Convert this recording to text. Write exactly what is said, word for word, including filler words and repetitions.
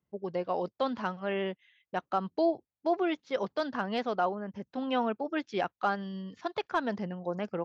보고 내가 어떤 당을 약간 뽑, 뽑을지, 어떤 당에서 나오는 대통령을 뽑을지 약간 선택하면 되는 거네, 그렇게?